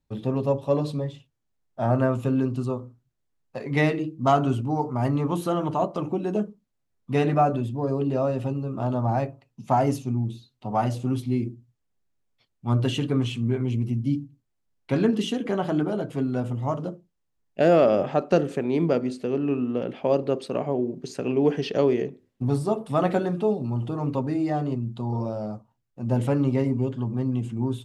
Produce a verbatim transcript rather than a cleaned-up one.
قلت له طب خلاص ماشي، انا في الانتظار. جالي بعد اسبوع، مع اني بص انا متعطل كل ده، جالي بعد اسبوع يقول لي اه يا فندم انا معاك فعايز فلوس. طب عايز فلوس ليه؟ ما انت الشركه مش مش بتديك. كلمت الشركه انا، خلي بالك في ال- في الحوار ده. ايوه، حتى الفنيين بقى بيستغلوا ال- الحوار ده بصراحة، وبيستغلوه وحش قوي يعني. بالظبط، فانا كلمتهم قلت لهم طب ايه يعني انتوا، آه، ده الفني جاي بيطلب مني فلوس